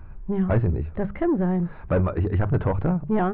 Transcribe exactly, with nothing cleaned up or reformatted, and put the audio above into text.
Ja. Weiß ich nicht. Das kann sein. Weil ich, ich habe eine Tochter. Ja.